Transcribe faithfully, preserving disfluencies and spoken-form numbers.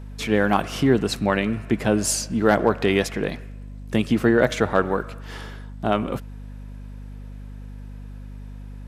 yesterday are not here this morning because you were at work day yesterday. Thank you for your extra hard work. Um,